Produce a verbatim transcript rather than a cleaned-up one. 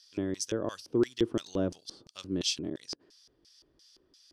missionaries, there are three different levels of missionaries.